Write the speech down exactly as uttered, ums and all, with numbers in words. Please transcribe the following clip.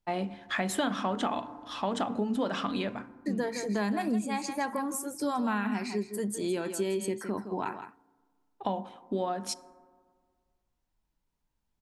还还算好找好找工作的行业吧。是的，是的。那你现在是在公司做吗？还是自己有接一些客户啊？哦，我